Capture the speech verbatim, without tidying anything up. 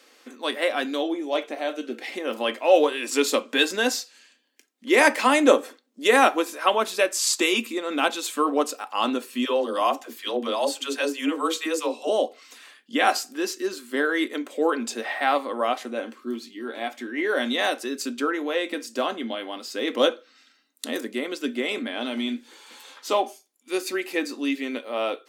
like, hey, I know we like to have the debate of, like, oh, is this a business? Yeah, kind of. Yeah, with how much is at stake, you know, not just for what's on the field or off the field, but also just as the university as a whole. Yes, this is very important to have a roster that improves year after year. And yeah, it's, it's a dirty way it gets done, you might want to say. But, hey, the game is the game, man. I mean, so the three kids leaving uh,